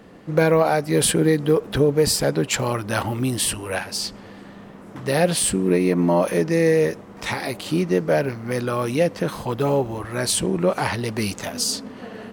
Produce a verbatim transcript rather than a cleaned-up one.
براءت یا سوره توبه صد و چهاردهمین سوره است. در سوره مائده تأکید بر ولایت خدا و رسول و اهل بیت است.